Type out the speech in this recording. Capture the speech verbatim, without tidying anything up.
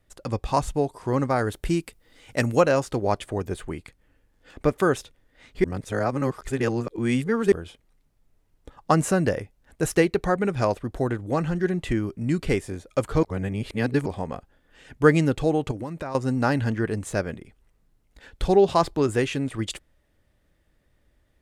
of a possible coronavirus peak and what else to watch for this week. But first, here on Sunday, the State Department of Health reported one hundred two new cases of COVID in Oklahoma, bringing the total to one thousand nine hundred seventy. Total hospitalizations reached